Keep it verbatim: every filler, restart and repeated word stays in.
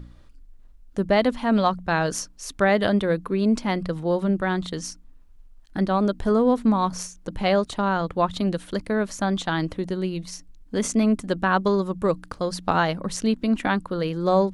The bed of hemlock boughs spread under a green tent of woven branches, and on the pillow of moss the pale child watching the flicker of sunshine through the leaves, listening to the babble of a brook close by, or sleeping tranquilly, lulled